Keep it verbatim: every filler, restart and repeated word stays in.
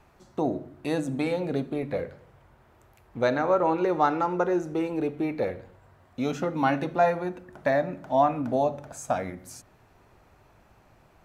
two is being repeated, whenever only one number is being repeated, you should multiply with ten on both sides.